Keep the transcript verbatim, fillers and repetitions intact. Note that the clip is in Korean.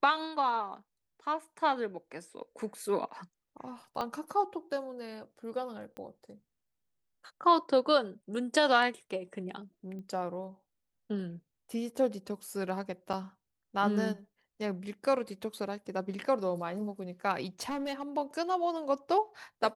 빵과 파스타를 먹겠어. 국수와. 아, 난 카카오톡 때문에 불가능할 것 같아. 카카오톡은 문자도 할게, 그냥. 문자로. 응. 디지털 디톡스를 하겠다. 나는 음. 그냥 밀가루 디톡스를 할게. 나 밀가루 너무 많이 먹으니까 이참에 한번 끊어보는 것도 나쁘지